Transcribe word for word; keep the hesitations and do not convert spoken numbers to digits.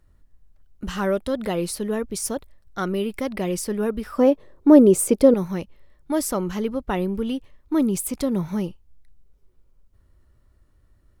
ভাৰতত গাড়ী চলোৱাৰ পিছত আমেৰিকাত গাড়ী চলোৱাৰ বিষয়ে মই নিশ্চিত নহয়। মই চম্ভালিব পাৰিম বুলি মই নিশ্চিত নহয়।